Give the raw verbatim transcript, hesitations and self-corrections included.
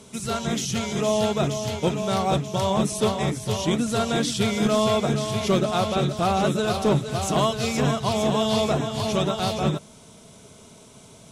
زن شیرابش ام عباس و این شیر زن شیرابش شد ابوالفضل تو ساقی آبش شد ابوالفضل